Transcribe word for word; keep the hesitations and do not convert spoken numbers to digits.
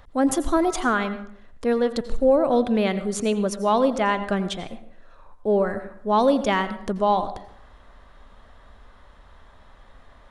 Once upon a time, there lived a poor old man whose name was Wali Dad Gunjay, or Wali Dad the Bald.